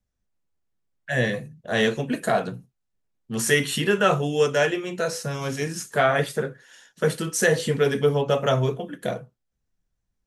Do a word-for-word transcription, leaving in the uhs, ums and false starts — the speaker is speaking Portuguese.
É, aí é complicado. Você tira da rua, dá alimentação, às vezes castra, faz tudo certinho para depois voltar para a rua, é complicado.